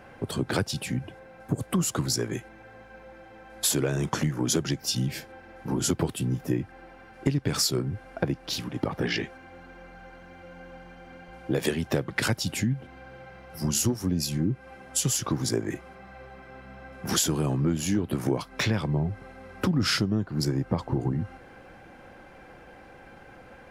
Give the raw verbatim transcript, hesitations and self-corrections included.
votre gratitude pour tout ce que vous avez. Cela inclut vos objectifs, vos opportunités et les personnes avec qui vous les partagez. La véritable gratitude vous ouvre les yeux sur ce que vous avez. Vous serez en mesure de voir clairement tout le chemin que vous avez parcouru